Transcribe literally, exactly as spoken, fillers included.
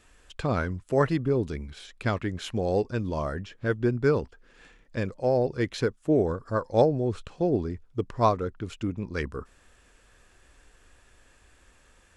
time, forty buildings, counting small and large, have been built, and all except four are almost wholly the product of student labor.